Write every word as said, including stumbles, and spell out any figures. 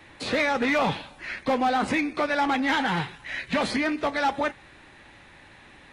Sea Dios, como a las cinco de la mañana, yo siento que la puerta